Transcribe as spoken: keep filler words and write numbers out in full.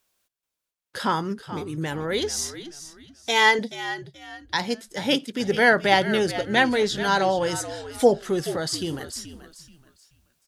come, come maybe memories. memories. And, and I hate I hate to be the bearer of bad news, but memories are not always foolproof for us humans.